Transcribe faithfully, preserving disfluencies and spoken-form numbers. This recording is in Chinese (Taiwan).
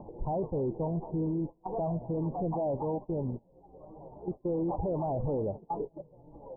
台北东区当天现在都变一堆特卖会了。